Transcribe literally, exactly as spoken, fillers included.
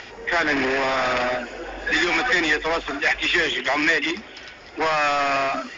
كان انه اليوم الثاني يتواصل الاحتجاج العمالي و